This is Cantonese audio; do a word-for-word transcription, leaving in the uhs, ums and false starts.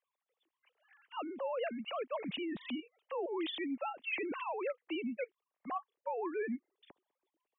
咁多人在做件事，都會選擇全靠一點的麥布亂。